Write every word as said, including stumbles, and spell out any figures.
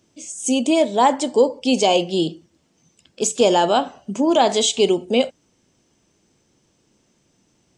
सीधे राज्य को की जाएगी। इसके अलावा भू राजस्व के रूप में